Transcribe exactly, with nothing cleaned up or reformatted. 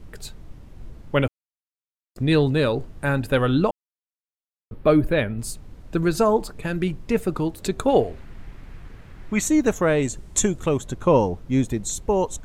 When a nil-nil and there are lots at both ends, the result can be difficult to call. We see the phrase too close to call used in sports